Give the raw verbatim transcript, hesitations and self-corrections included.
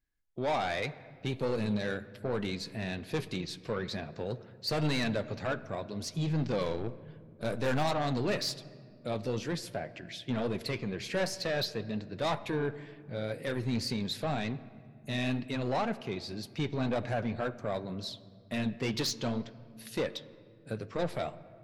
why people in their forties and fifties, for example, suddenly end up with heart problems, even though uh, they're not on the list of those risk factors. You know, they've taken their stress test, they've been to the doctor, uh, everything seems fine. And in a lot of cases, people end up having heart problems and they just don't fit uh, the profile.